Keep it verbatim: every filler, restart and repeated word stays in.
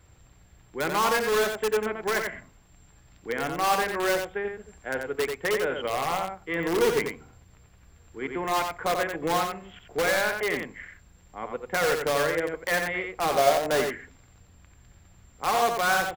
We are not interested in aggression. We are not interested, as the dictators are, in looting. We do not covet one square inch of the territory of any other nation. Our vast